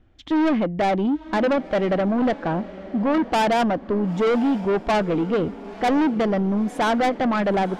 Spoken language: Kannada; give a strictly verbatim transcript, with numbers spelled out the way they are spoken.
ರಾಷ್ಟ್ರೀಯ ಹೆದ್ದಾರಿ ಅರವತ್ತೆರಡರ ಮೂಲಕ ಗೋಲ್ಪಾರಾ ಮತ್ತು ಜೋಗಿ ಗೋಪಾಗಳಿಗೆ ಕಲ್ಲಿದ್ದಲನ್ನು ಸಾಗಾಟ ಮಾಡಲಾಗುತ್ತದೆ.